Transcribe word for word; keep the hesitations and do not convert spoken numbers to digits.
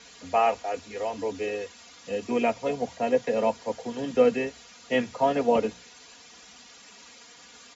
برق از ایران رو به دولت‌های مختلف عراق تا کنون داده، امکان وارد